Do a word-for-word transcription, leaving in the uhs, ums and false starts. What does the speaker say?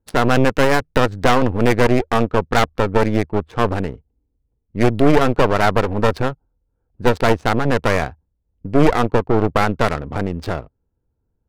सामान्यतया टचडाउन हुने गरी अङ्क प्राप्त गरिएको छ भने यो दुई अङ्क बराबर हुँदछ, जसलाई सामान्यतया दुई अङ्कको रूपान्तरण भनिन्छ।